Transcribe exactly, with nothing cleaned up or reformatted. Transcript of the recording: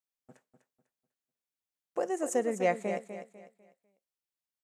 Puedes hacer el viaje